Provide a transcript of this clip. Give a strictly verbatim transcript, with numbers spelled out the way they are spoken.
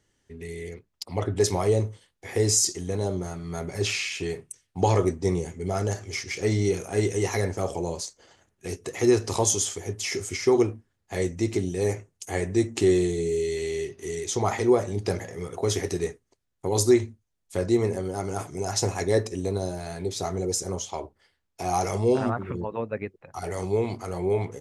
لماركت بليس معين، بحيث ان انا ما ما بقاش مبهرج الدنيا، بمعنى مش مش اي اي اي حاجه نفعها وخلاص. حته التخصص في حته الش- في الشغل هيديك الايه، هيديك إيه، إيه، سمعه حلوه اللي انت مح- كويس في الحته دي. فاهم قصدي؟ فدي من من من من احسن الحاجات اللي انا نفسي اعملها، بس انا واصحابي. آه، على انا العموم. معاك في الموضوع ده جدا. على العموم على العموم